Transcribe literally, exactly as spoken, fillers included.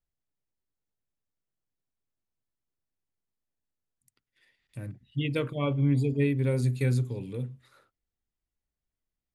Yani T-Dog abimize de birazcık yazık oldu.